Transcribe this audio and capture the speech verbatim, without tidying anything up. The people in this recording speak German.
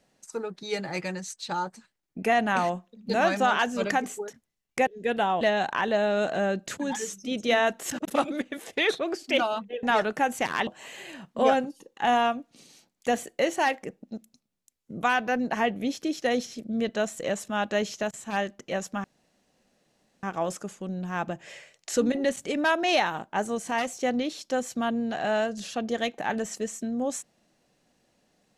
Astrologie ein eigenes Chart. Genau. Ne? So, also du kannst ge genau alle, alle äh, Tools, die dir zur Verfügung stehen. Ja. Genau, ja. Du kannst ja alle. Und ja. ähm, das ist halt, war dann halt wichtig, dass ich mir das erstmal, dass ich das halt erstmal herausgefunden habe. Zumindest immer mehr. Also es heißt ja nicht, dass man äh, schon direkt alles wissen muss.